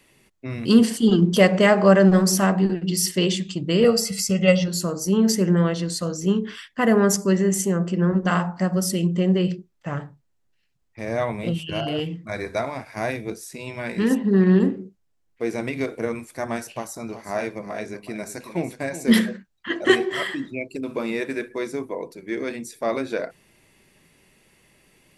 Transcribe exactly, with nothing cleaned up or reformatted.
Hum. Enfim, que até agora não sabe o desfecho que deu, se, se ele agiu sozinho, se ele não agiu sozinho. Cara, é umas coisas assim, ó, que não dá para você entender, tá? Realmente dá, É, Maria, dá uma raiva, sim, mas. uhum. Pois, amiga, para eu não ficar mais passando raiva mais aqui nessa conversa, eu vou ali rapidinho aqui no banheiro e depois eu volto, viu? A gente se fala já.